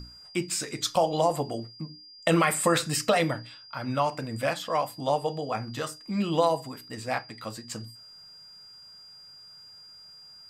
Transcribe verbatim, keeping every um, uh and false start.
It's, it's called Lovable. And my first disclaimer, I'm not an investor of Lovable. I'm just in love with this app because it's a